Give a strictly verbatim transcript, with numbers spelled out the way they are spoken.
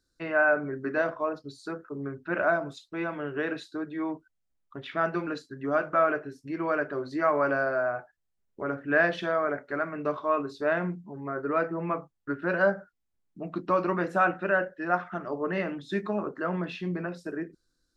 هي من البداية خالص من الصفر، من فرقة موسيقية من غير استوديو، ما كانش في عندهم لا استوديوهات بقى ولا تسجيل ولا توزيع ولا ولا فلاشة ولا الكلام من ده خالص، فاهم؟ هما دلوقتي هما بفرقة ممكن تقعد ربع ساعة الفرقة تلحن أغنية الموسيقى وتلاقيهم ماشيين بنفس الريتم